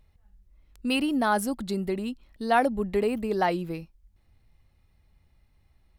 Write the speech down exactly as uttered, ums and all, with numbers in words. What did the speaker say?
ਮੇਰੀ ਨਾਜ਼ੁਕ ਜਿੰਦੜੀ ਲੜ ਬੁਢੜੇ ਦੇ ਲਾਈ ਵੇ।